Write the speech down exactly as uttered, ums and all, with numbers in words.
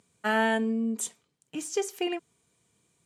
and it's just feeling